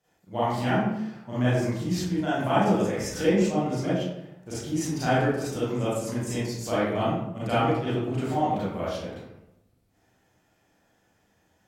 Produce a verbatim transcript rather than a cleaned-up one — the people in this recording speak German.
Wang Qian und Madison Keys spielten ein weiteres extrem spannendes Match, das Keys im Tiebreak des dritten Satzes mit zehn zu zwei gewann und damit ihre gute Form unter Beweis stellte.